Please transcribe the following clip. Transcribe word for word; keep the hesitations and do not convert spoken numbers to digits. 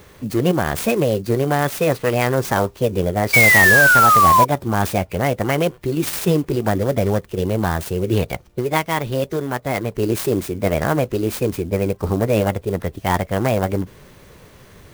ජුනි මාසේ මේ ජුනි මාසේ ඔස්ට්‍රේලියානු සෞඛ්‍ය දිනදර්ශනයට අනුව තවත් වැදගත් මාසයක් වෙනවා. ඒ තමයි මේ පිලිස්සීම් පිළිබඳව දැනුවත් කිරීමේ මාසය විදිහට. විවිධාකාර හේතුන් මත මේ පිලිස්සීම් සිද්ධ වෙනවා. මේ පිලිස්සීම් සිද්ධ වෙන්නේ කොහොමද? ඒවට තියෙන ප්‍රතිකාර ක්‍රම, ඒ වගේම